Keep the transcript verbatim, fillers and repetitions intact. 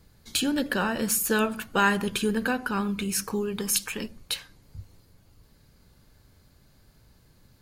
Tunica is served by the Tunica County School District.